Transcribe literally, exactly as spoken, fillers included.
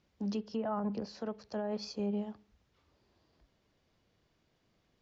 дикий ангел сорок вторая серия